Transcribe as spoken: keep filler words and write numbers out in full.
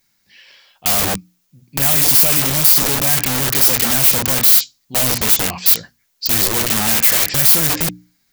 Um, now he's decided he wants to go back and work as like a National Guard's law enforcement officer. So he's working on that track. Thanks for everything.